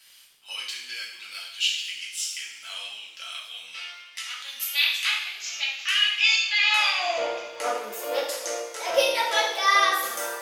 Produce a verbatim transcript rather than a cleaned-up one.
Heute in der Gute-Nacht-Geschichte geht's genau darum. Ab ins Bett, ab ins Bett, ab ins Bett! Ab ins Bett, der Kinderpodcast!